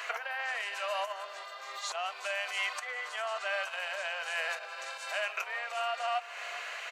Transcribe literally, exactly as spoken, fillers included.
San Benitiño del Ere, en Ribadavia.